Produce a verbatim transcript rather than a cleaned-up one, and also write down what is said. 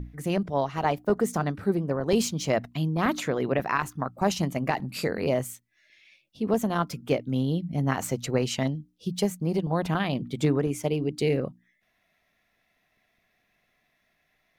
example, had I focused on improving the relationship, I naturally would have asked more questions and gotten curious. He wasn't out to get me in that situation. He just needed more time to do what he said he would do.